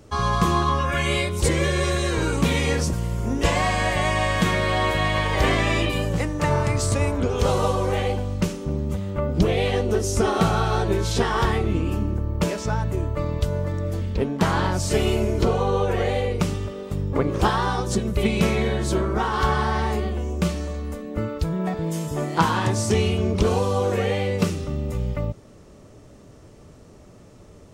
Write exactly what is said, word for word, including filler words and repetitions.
The sun is shining, yes I do, and I sing glory when clouds and fears arise. I sing glory.